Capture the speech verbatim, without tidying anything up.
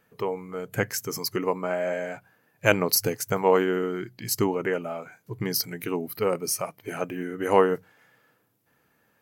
De texter som skulle vara med, endnotstexten var ju i stora delar åtminstone grovt översatt. Vi hade ju, vi har ju